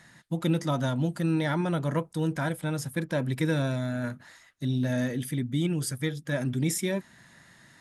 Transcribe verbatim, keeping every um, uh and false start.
ممكن نطلع ده. ممكن يا عم، انا جربت وانت عارف ان انا سافرت قبل كده ال- الفلبين، وسافرت اندونيسيا.